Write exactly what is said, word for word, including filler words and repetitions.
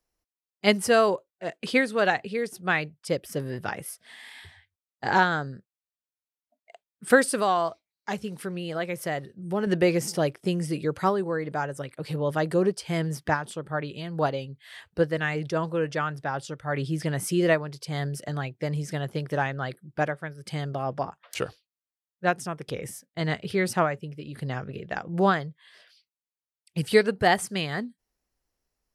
And so uh, here's what I, here's my tips of advice. Um, first of all, I think for me, like I said, one of the biggest like things that you're probably worried about is like, okay, well, if I go to Tim's bachelor party and wedding, but then I don't go to John's bachelor party, he's going to see that I went to Tim's and like, then he's going to think that I'm like better friends with Tim, blah, blah. Sure. That's not the case. And uh, here's how I think that you can navigate that. One, if you're the best man,